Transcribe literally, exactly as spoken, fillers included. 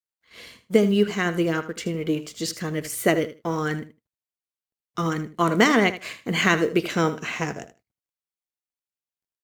then you have the opportunity to just kind of set it on, on automatic and have it become a habit.